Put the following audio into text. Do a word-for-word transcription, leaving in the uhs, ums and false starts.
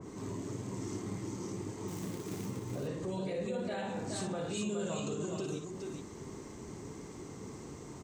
তাহলে প্রোক্যারিওটটা সুপার দ্বি অন্তর্ভুক্ত